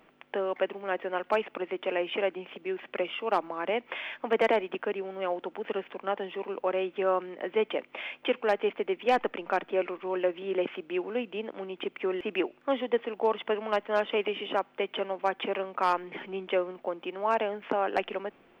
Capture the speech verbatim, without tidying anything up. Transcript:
pe drumul național paisprezece la ieșirea din Sibiu spre Șura Mare, în vederea ridicării unui autobuz răsturnat în jurul orei zece. Circulația este deviată prin cartierul Viile Sibiului din municipiul Sibiu. În județul Gorj, pe drumul național șaizeci și șapte Cenova-Cerânca, ninge în continuare, însă la kilometru